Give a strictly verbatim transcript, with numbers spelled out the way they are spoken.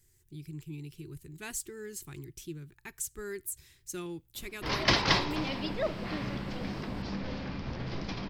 You can communicate with investors, find your team of experts. So check out the